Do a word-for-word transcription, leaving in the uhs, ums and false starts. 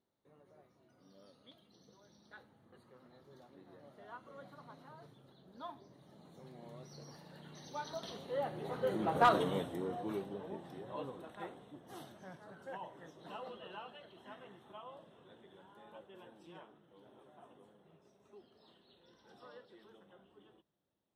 Oui. Est-ce qu'on est de la maison? C'est là que voy a pasar? No. ¿Cuándo ustedes aquí son desplazados? Está vulnerable y se ha registrado ante la entidad.